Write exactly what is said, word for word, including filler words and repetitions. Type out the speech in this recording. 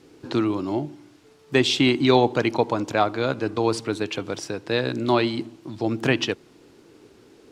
unu, deși e o pericopă întreagă de douăsprezece versete, noi vom trece